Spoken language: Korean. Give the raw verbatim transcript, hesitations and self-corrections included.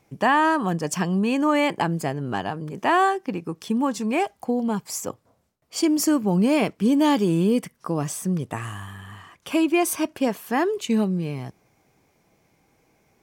먼저 장민호의 남자는 말합니다. 그리고 김호중의 고맙소. 심수봉의 미나리 듣고 왔습니다. 케이비에스 해피 에프엠 주현미의